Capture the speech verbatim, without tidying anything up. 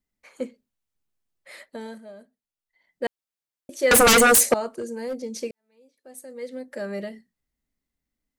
Aham. Tinha as mesmas fotos, né, de antigamente com essa mesma câmera.